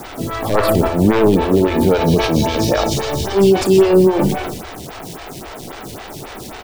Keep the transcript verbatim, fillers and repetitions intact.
Parts with really, really good mushy detail.